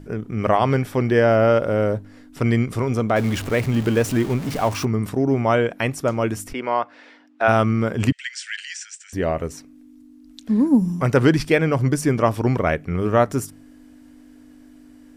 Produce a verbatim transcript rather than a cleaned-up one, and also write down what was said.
im Rahmen von der, äh, von den, von unseren beiden Gesprächen, liebe Leslie und ich auch schon mit dem Frodo mal ein, zwei Mal das Thema ähm, Lieblingsreleases des Jahres. Uh. Und da würde ich gerne noch ein bisschen drauf rumreiten. Du hattest